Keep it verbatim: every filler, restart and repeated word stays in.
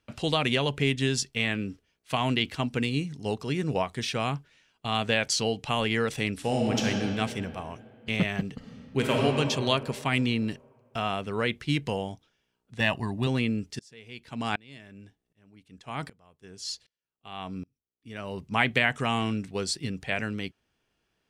I pulled out of Yellow Pages and found a company locally in Waukesha uh, that sold polyurethane foam, which I knew nothing about. And with a whole bunch of luck of finding uh, the right people that were willing to say, hey, come on in and we can talk about this. Um, you know, my background was in pattern making.